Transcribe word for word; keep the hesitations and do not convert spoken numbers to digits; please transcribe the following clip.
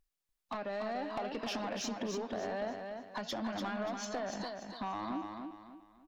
آره حالا که به شما رسید دروغه، پس جان مال من راسته ها؟